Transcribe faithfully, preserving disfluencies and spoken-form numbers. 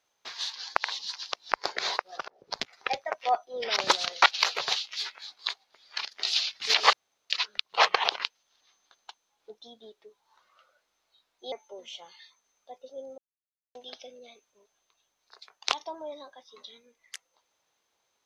Ito po, email nun. Hindi dito. Email po siya. Patingin mo, hindi ganyan po. Tato mo lang kasi dyan.